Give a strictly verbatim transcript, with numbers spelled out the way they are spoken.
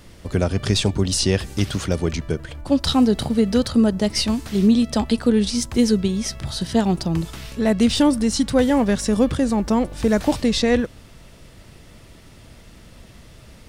que la répression policière étouffe la voix du peuple. Contraints de trouver d'autres modes d'action, les militants écologistes désobéissent pour se faire entendre. La défiance des citoyens envers ses représentants fait la courte échelle